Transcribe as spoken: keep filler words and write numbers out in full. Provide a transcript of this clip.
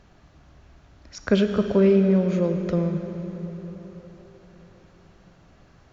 скажи какое имя у желтого